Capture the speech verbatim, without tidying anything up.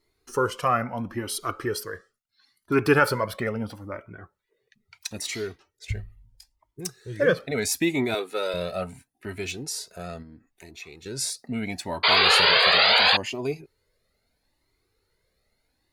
first time on the P S uh, P S three because it did have some upscaling and stuff like that in there. That's true. That's true. Yeah, it is. Anyway, speaking of uh, of revisions um, and changes, moving into our bonus segment for the week, unfortunately.